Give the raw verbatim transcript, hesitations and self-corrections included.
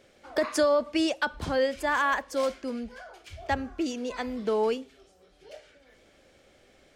Ka cawpi a phol caah cawtum tampi nih an dawi.